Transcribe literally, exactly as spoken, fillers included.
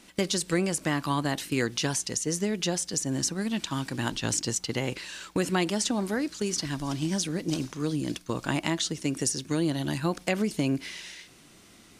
that just bring us back all that fear. Justice. Is there justice in this? So we're going to talk about justice today with my guest, who I'm very pleased to have on. He has written a brilliant book. I actually think this is brilliant, and I hope everything